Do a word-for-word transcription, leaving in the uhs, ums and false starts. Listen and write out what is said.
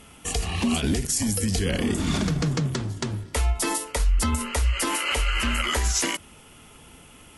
Alexis D J.